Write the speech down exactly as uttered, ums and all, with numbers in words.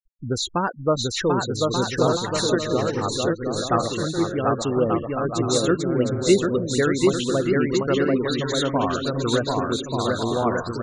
The spot thus chosen was a dark circular object about a hundred yards away, certainly did look very much like the extremity of a star directed with far water.